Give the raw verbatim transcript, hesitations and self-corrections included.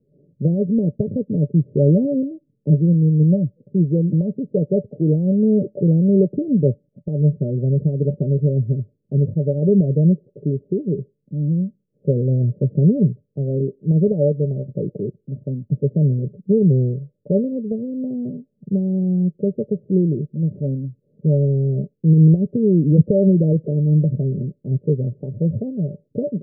ואז מהפחד מהכישלון, אז הוא נמנע, כי זה משהו שעשות כולנו, כולנו לוקים בו. חד משמעית, ואני יכולה להגיד לך, אני חברה במועדון אקסקלוסיבי של הססנים. הרי מה זה בעיות במערכת העיכול? נכון. הססנות, הימור, כל מיני דברים מהקשת השלילי. נכון. שנמנעתי יותר מדי פעמים בחיים, עד שזה הפך לחומר. כן.